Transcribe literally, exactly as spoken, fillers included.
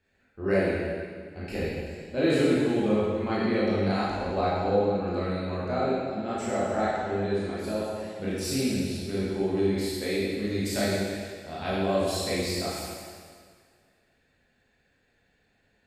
Right. Okay. That is really cool, though. We might be able to map a black hole when we're learning more about it. I'm not sure how practical it is myself, but it seems really cool, really spa- really exciting. Uh, I love space stuff.